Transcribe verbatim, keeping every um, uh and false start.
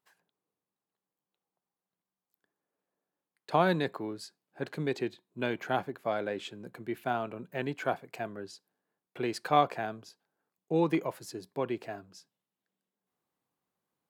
Tyre Nichols had committed no traffic violation that can be found on any traffic cameras, police car cams, or the officers' body cams.